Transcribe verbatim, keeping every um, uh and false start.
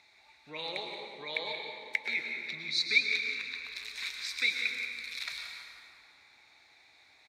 Roll, roll. Ew, can you speak? Speak.